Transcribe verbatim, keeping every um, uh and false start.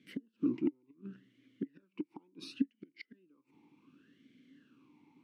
reinforcement learning, we have to find a suitable trade-off.